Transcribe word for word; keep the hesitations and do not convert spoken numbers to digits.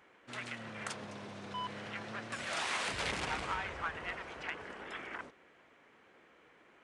Have eyes on enemy tank.